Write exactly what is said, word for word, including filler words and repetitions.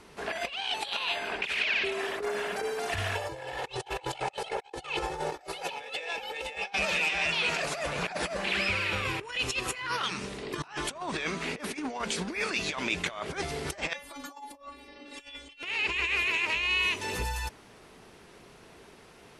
What did you tell him? I told him if he wants really yummy carpet, to head for